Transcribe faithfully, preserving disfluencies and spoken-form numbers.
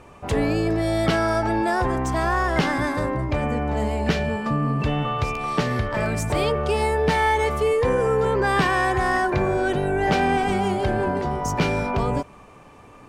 Dreaming of another time, another place. I was thinking that if you were mine, I would erase all the